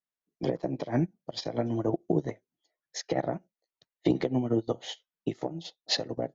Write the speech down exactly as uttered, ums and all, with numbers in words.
Dreta entrant, parcel·la número u D. Esquerra, finca número dos i fons, cel obert